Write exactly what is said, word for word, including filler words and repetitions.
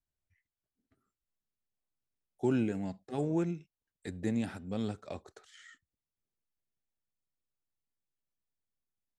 كل ما تطول الدنيا هتبان لك اكتر.